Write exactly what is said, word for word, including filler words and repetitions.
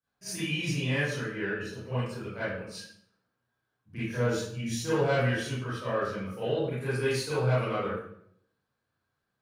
The easy answer here is to point to the Penguins, because you still have your superstars in the fold, because they still have another